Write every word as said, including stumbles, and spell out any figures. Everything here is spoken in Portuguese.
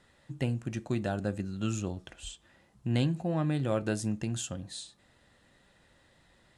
tempo de cuidar da vida dos outros, nem com a melhor das intenções.